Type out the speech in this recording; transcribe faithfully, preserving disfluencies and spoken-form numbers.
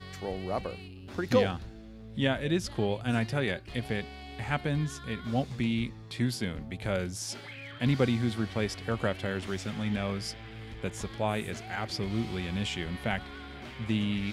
natural rubber. Pretty cool. Yeah. Yeah, it is cool. And I tell you, if it happens, it won't be too soon, because anybody who's replaced aircraft tires recently knows that supply is absolutely an issue. In fact, the